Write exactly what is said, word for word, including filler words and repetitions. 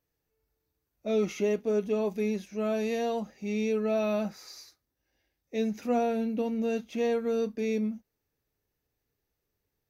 O Shepherd of Israel, hear us. Enthroned on the cherubim,